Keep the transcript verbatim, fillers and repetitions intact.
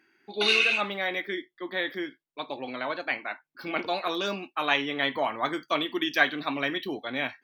กูไม่รู้จะทำยังไงเนี่ยคือโอเคคือเราตกลงกันแล้วว่าจะแต่งแต่คือมันต้องเอาเริ่มอะไรยังไงก่อนวะคือตอนนี้กูดีใจจนทำอะไรไม่ถูกอ่ะเนี่ย